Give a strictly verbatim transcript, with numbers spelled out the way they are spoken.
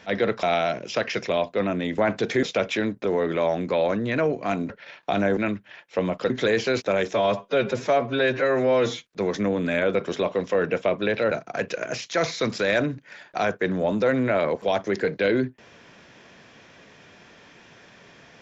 I got a uh, six o'clock on and he went to two stitching. They were long gone, you know, and and I went from a couple places that I thought the defibrillator was. There was no one there that was looking for a defibrillator. I, it's just since then I've been wondering uh, what we could do.